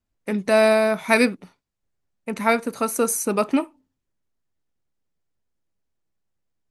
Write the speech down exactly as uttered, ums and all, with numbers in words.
انت حابب انت حابب تتخصص باطنة؟